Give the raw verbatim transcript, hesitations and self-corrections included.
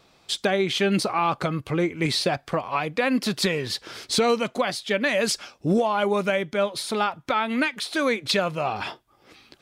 Stations are completely separate identities. So the question is, why were they built slap bang next to each other?